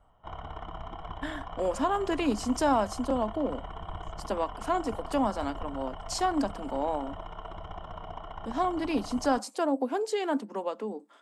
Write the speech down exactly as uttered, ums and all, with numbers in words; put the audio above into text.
어 사람들이 진짜 친절하고 진짜 막 사람들이 걱정하잖아 그런 거 치안 같은 거. 그 사람들이 진짜 친절하고 현지인한테 물어봐도